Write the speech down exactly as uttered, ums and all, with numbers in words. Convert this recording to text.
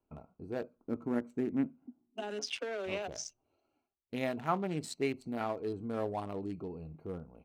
Is that a correct statement? That is true, okay. Yes. And how many states now is marijuana legal in currently?